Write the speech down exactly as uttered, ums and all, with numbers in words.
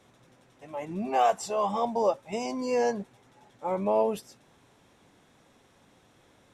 In my not-so-humble opinion, our most